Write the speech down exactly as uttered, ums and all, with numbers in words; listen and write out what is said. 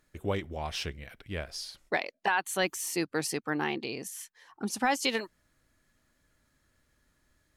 Like whitewashing it, yes. Right. That's like super, super nineties. I'm surprised you didn't